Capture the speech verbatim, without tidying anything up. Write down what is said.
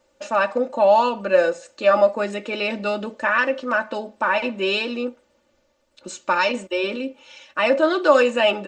falar com cobras, que é uma coisa que ele herdou do cara que matou o pai dele, os pais dele. Aí eu tô no dois ainda.